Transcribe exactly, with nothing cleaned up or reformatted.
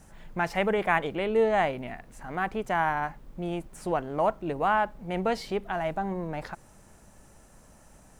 มาใช้บริการอีกเรื่อยๆเนี่ยสามารถที่จะมีส่วนลดหรือว่า membership อะไรบ้างไหมครับ